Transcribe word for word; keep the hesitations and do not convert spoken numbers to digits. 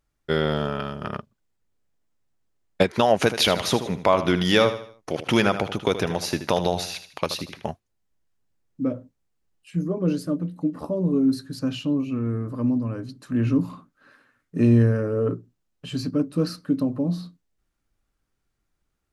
Euh, Maintenant, en fait, j'ai l'impression qu'on parle de l'I A pour tout et n'importe quoi, tellement c'est tendance pratiquement. Bah, tu vois, moi j'essaie un peu de comprendre euh, ce que ça change euh, vraiment dans la vie de tous les jours. Et euh, je sais pas toi ce que t'en penses.